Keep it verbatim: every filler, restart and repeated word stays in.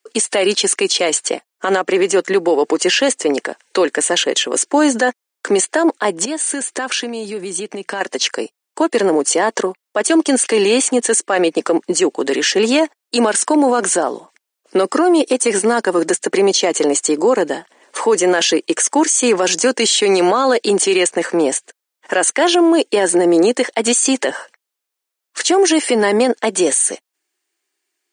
исторической части. Она приведет любого путешественника, только сошедшего с поезда, к местам Одессы, ставшими ее визитной карточкой, к оперному театру, Потемкинской лестнице с памятником Дюку де Ришелье и морскому вокзалу. Но кроме этих знаковых достопримечательностей города, в ходе нашей экскурсии вас ждет еще немало интересных мест. Расскажем мы и о знаменитых одесситах. В чем же феномен Одессы?